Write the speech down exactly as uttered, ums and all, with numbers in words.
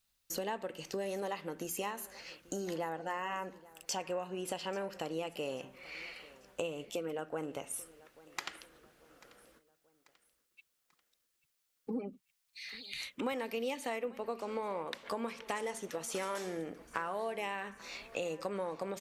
Venezuela porque estuve viendo las noticias y la verdad, ya que vos vivís allá, me gustaría que, eh, que me lo cuentes. Bueno, quería saber un poco cómo, cómo está la situación ahora, eh, cómo, cómo